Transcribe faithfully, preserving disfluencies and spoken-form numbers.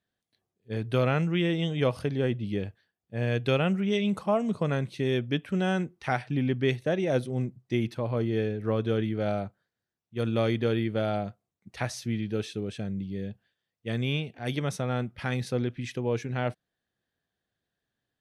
دارن روی این یا خیلیای دیگه دارن روی این کار میکنن که بتونن تحلیل بهتری از اون دیتاهای راداری و یا لایداری و تصویری داشته باشن دیگه. یعنی اگه مثلا پنج سال پیش تو باشون حرف